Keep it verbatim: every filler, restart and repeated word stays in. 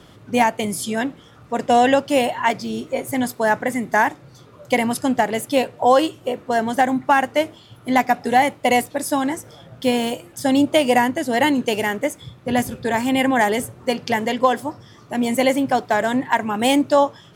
de atención por todo lo que allí eh, se nos pueda presentar. Queremos contarles que hoy eh, podemos dar un parte en la captura de tres personas que son integrantes o eran integrantes de la estructura Jenner Morales del Clan del Golfo. También se les incautaron armamento,